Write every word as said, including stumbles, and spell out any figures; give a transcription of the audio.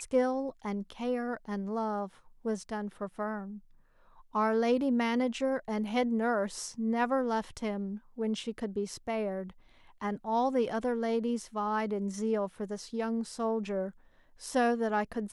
skill and care and love was done for Vern. Our lady manager and head nurse never left him when she could be spared, and all the other ladies vied in zeal for this young soldier, so that I could